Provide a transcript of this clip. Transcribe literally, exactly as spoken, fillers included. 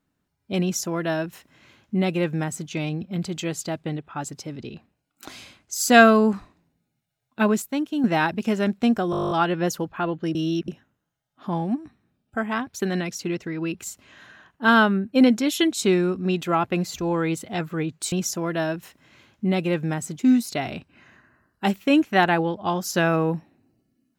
any sort of negative messaging and to just step into positivity. So I was thinking that because I think a lot of us will probably be home, perhaps, in the next two to three weeks. Um, in addition to me dropping stories every any sort of negative message Tuesday, I think that I will also